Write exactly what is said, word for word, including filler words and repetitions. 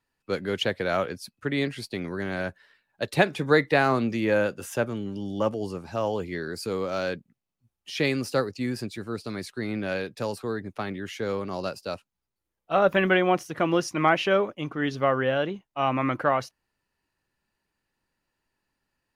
but go check it out. It's pretty interesting. We're gonna attempt to break down the uh, the seven levels of hell here. So, uh, Shane, let's start with you since you're first on my screen. Uh, tell us where we can find your show and all that stuff. Uh, if anybody wants to come listen to my show, Inquiries of Our Reality, um, I'm across